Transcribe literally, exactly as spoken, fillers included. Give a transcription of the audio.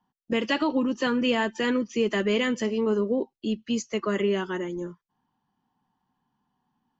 Bertako gurutze handia atzean utzi eta beherantz egingo dugu ipizteko Arriagaraino.